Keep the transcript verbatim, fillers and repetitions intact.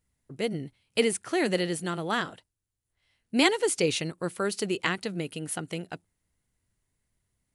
forbidden, it is clear that it is not allowed. Manifestation refers to the act of making something appear.